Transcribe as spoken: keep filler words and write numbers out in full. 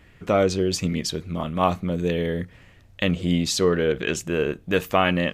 He meets with Mon Mothma there, and he sort of is the, the finite